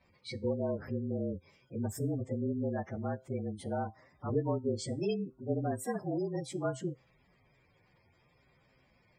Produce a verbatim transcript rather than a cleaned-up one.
שבו נערכים משאים ומתנים להקמת ממשלה הרבה מאוד שנים, ולמעשה אנחנו רואים איזשהו משהו